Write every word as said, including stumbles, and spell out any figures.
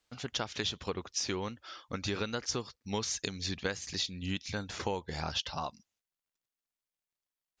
landwirtschaftliche Produktion und die Rinderzucht muss im südwestlichen Jütland vorgeherrscht haben.